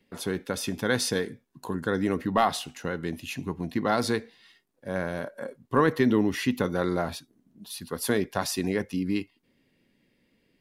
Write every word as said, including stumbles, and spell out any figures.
alzo dei tassi di interesse col gradino più basso, cioè venticinque punti base, eh, promettendo un'uscita dalla situazione di tassi negativi